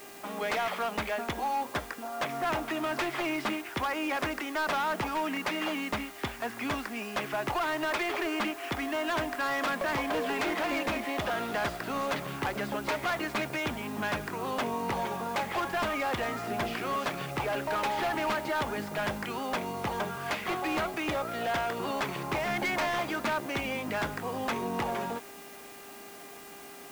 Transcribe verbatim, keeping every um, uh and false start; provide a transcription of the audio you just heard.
Where you from, girl? Ooh, something must be fishy. Why everything about you, little little? Excuse me if I go and be greedy. Been a long time and time is really tight. Is it understood? I just want your body sleeping in my room. Put on your dancing shoes. Girl, come show me what your waist can do. It be up, be up, loud. Can't deny you got me in the mood.